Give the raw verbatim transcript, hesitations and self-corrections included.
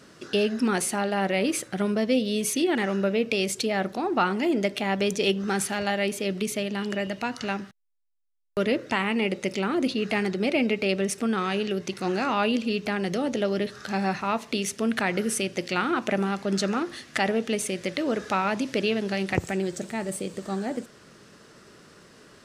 Egg masala rice ரொம்பவே easy, ஆனால் ரொம்பவே டேஸ்டியாக இருக்கும். வாங்க இந்த கேபேஜ் எக் மசாலா ரைஸ் எப்படி செய்யலாங்கிறத பார்க்கலாம். ஒரு பேன் எடுத்துக்கலாம். அது ஹீட் ஆனதுமே ரெண்டு டேபிள் ஸ்பூன் ஆயில் ஊற்றிக்கோங்க. ஆயில் ஹீட் ஆனதும் அதில் ஒரு ஹாஃப் டீஸ்பூன் கடுகு சேர்த்துக்கலாம். அப்புறமா கொஞ்சமாக கருவேப்பிலை சேர்த்துட்டு ஒரு பாதி பெரிய வெங்காயம் கட் பண்ணி வச்சுருக்கேன், அதை சேர்த்துக்கோங்க. அது